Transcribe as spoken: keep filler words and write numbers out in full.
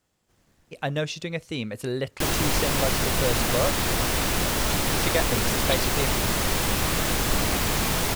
I know she's doing a theme. It's a little too similar to the first book. To get things, it's basically